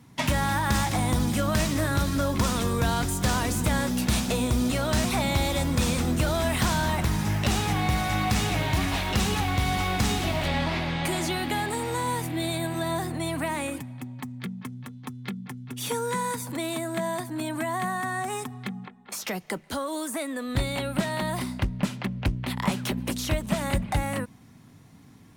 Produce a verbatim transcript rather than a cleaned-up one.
Strike a pose in the mirror. I can picture that.